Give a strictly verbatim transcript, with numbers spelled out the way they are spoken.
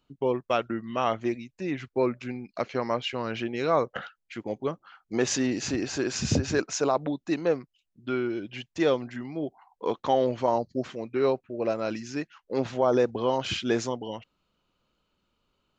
je parle pas de ma vérité, je parle d'une affirmation en général, tu comprends? Mais c'est c'est- c'est- c'est- c'est- c'est la beauté même de, du terme, du mot. Euh, Quand on va en profondeur pour l'analyser, on voit les branches, les embranchements